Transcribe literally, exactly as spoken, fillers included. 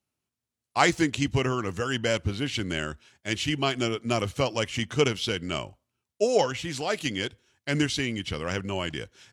I think he put her in a very bad position there, and she might not, not have felt like she could have said no. Or she's liking it, and they're seeing each other. I have no idea.